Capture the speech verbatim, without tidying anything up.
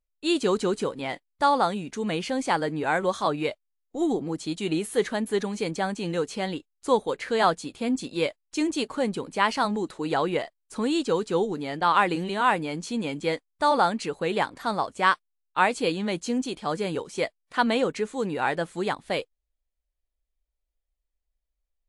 一九九九年，刀郎与朱梅生下了女儿罗皓月。乌鲁木齐距离四川资中县将近六千里，坐火车要几天几夜，经济困窘加上路途遥远。从一九九五年到二零零二年七年间，刀郎只回两趟老家，而且因为经济条件有限，他没有支付女儿的抚养费。